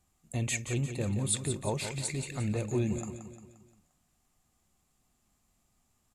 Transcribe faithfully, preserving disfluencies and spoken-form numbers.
Entspringt der Muskel ausschließlich an der Ulna.